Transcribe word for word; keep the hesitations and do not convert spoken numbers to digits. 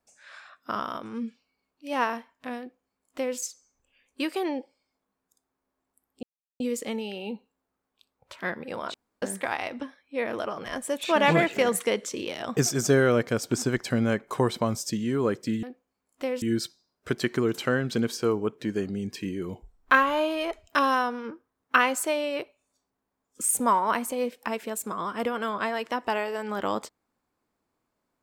Um, yeah, uh, there's, you can use any term you want to describe your littleness. It's sure, whatever sure. feels good to you. Is is there like a specific term that corresponds to you? Like, do you there's, use particular terms? And if so, what do they mean to you? I, um, I say small. I say I feel small. I don't know. I like that better than little.